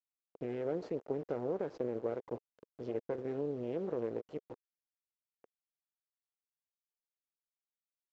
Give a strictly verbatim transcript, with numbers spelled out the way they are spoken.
Llevan cincuenta horas en el barco y he perdido un miembro del equipo.